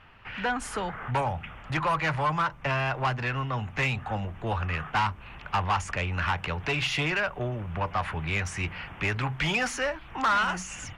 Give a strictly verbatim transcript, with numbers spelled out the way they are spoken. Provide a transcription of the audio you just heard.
dançou. Bom, de qualquer forma, é, o Adriano não tem como cornetar a vascaína Raquel Teixeira ou o botafoguense Pedro Pincer, mas